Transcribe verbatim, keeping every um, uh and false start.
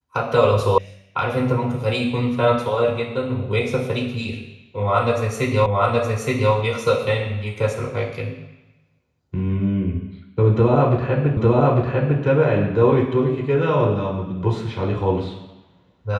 حتى ولو صغير. عارف انت ممكن فريق يكون فعلا صغير جدا ويكسب فريق كبير، وعندك زي سيتي اهو وعندك زي سيتي اهو بيخسر فاهم نيوكاسل وحاجات كده. امم طب انت بقى بتحب تتابع الدوري التركي كده ولا ما بتبصش عليه خالص؟